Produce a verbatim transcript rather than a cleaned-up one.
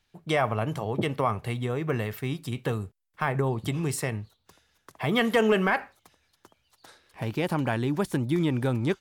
quốc gia và lãnh thổ trên toàn thế giới với lệ phí chỉ từ hai đô chín mươi cent. Hãy nhanh chân lên, Matt. Hãy ghé thăm đại lý Western Union gần nhất